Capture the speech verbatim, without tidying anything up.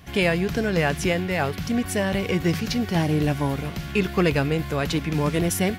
che aiutano le aziende a ottimizzare ed efficientare il lavoro. Il collegamento a J P Morgan è semplice